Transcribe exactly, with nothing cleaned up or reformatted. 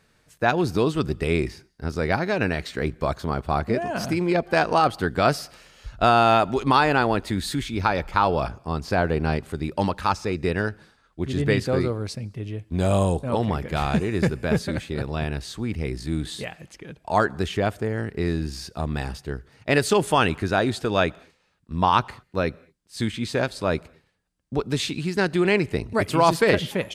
That was, those were the days. I was like, I got an extra eight bucks in my pocket. Yeah. Steam me up that lobster, Gus. Uh, Maya and I went to Sushi Hayakawa on Saturday night for the omakase dinner, which you is didn't basically. Eat those over a sink, did you? No. Okay, oh my good. God, it is the best sushi in Atlanta. Sweet Jesus. Yeah, it's good. Art, the chef there, is a master, and it's so funny because I used to like mock like sushi chefs, like what the he's not doing anything. Right, it's raw fish. fish.